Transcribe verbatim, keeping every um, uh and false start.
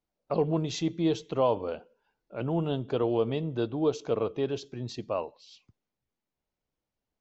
El municipi es troba en un encreuament de dues carreteres principals.